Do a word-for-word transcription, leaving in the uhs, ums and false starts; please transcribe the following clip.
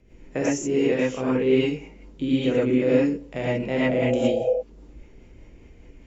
S A F R A, E W L and M N D.